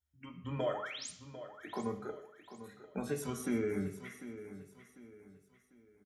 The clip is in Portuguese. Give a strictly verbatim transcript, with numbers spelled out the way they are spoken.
do, do norte, do norte, econômica, econômica. Não sei se você, se você, se você